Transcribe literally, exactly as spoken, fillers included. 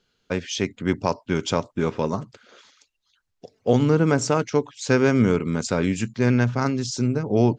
Ay fişek gibi patlıyor, çatlıyor falan. Onları mesela çok sevemiyorum mesela. Yüzüklerin Efendisi'nde o